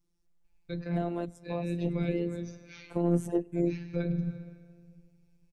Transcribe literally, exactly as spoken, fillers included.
Não, mas posso demais. Com certeza.